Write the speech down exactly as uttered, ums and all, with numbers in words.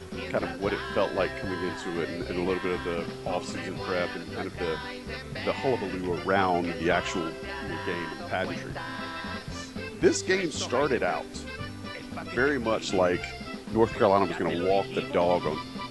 kind of what it felt like coming into it, and, and a little bit of the off-season prep and kind of the the hullabaloo around the actual game and pageantry. This game started out very much like North Carolina was going to walk the dog on